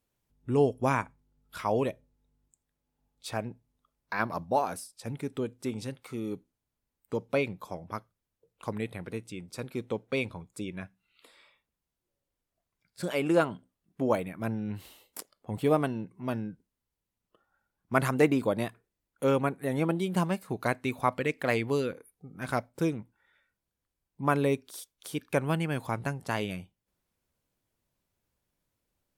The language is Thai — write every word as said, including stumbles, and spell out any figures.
โลกว่าเขาเนี่ยฉัน I'm a boss ฉันคือตัวจริงฉันคือตัวเป้งของพรรคคอมมิวนิสต์แห่งประเทศจีนฉันคือตัวเป้งของจีนนะซึ่งไอ้เรื่องป่วยเนี่ยมันผมคิดว่ามันมันมันทำได้ดีกว่านี้เออมันอย่างนี้มันยิ่งทำให้ถูกการตีความไปได้ไกลเวอร์นะครับซึ่งมันเลยคิดกันว่านี่เป็นความตั้งใจไง